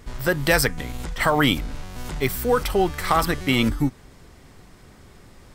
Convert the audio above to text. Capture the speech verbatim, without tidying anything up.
The Designate, Tareen, a foretold cosmic being who